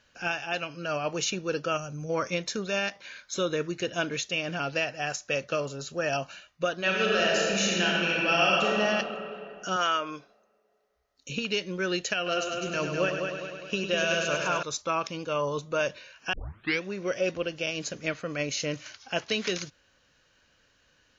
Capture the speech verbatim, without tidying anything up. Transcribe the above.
I, I don't know. I wish he would have gone more into that so that we could understand how that aspect goes as well. But nevertheless, he should not be involved in that. Um, he didn't really tell us, you know, what he does or how the stalking goes, but I, we were able to gain some information. I think it's